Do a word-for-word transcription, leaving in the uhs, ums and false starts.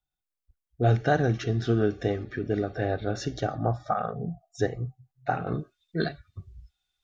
L'altare al centro del tempio della terra si chiama Fan Zhen Tan Le.